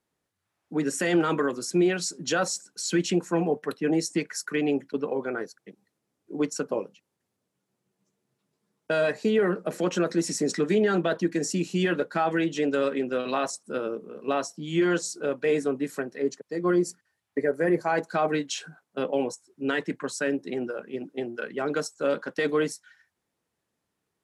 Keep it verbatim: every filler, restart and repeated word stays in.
with the same number of the smears, just switching from opportunistic screening to the organized screening with cytology. Uh, here, unfortunately, this is in Slovenian, but you can see here the coverage in the in the last uh, last years uh, based on different age categories. We have very high coverage, uh, almost ninety percent in the in in the youngest uh, categories.